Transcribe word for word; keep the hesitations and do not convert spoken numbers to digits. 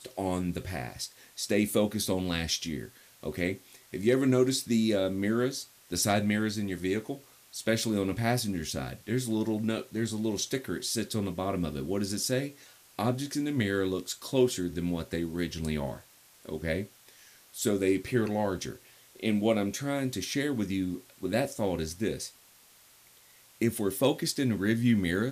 on the past. Stay focused on last year, okay? Have you ever noticed the uh, mirrors, the side mirrors in your vehicle, especially on the passenger side? There's a little note, there's a little sticker. It sits on the bottom of it. What does it say? Objects in the mirror looks closer than what they originally are, okay? So they appear larger. And what I'm trying to share with you with that thought is this. If we're focused in the rearview mirror,